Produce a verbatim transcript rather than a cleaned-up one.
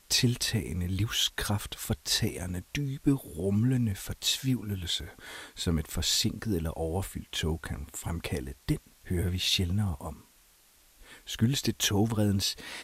tiltagende livskraft, fortærende, dybe, rumlende fortvivlelse, som et forsinket eller overfyldt tog kan fremkalde, den hører vi sjældnere om. Skyldes det togvredens